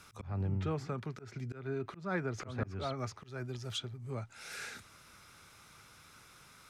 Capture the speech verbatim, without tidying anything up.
kochanym... Joe Sample to jest lider Crusaders, Crusaders. A nas Crusaders zawsze była